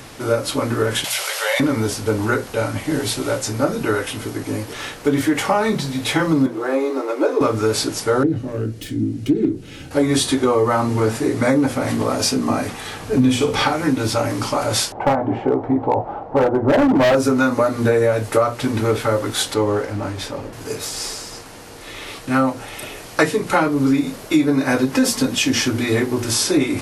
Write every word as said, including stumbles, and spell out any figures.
That's one direction for the grain, and this has been ripped down here, so that's another direction for the grain. But if you're trying to determine the grain in the middle of this, it's very hard to do. I used to go around with a magnifying glass in my initial pattern design class, trying to show people where the grain was, and then one day I dropped into a fabric store and I saw this. Now, I think probably even at a distance you should be able to see